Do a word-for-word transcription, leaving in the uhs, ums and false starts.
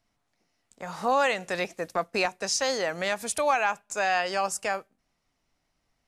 Jag hör inte riktigt vad Peter säger, men jag förstår att eh, jag ska